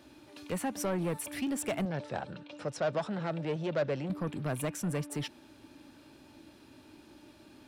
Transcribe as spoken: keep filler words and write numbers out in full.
Deshalb soll jetzt vieles geändert werden. Vor zwei Wochen haben wir hier bei Berlin Code über sechsundsechzig